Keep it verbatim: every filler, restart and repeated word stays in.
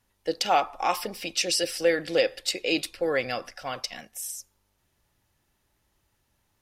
The top often features a flared lip to aid pouring out the contents.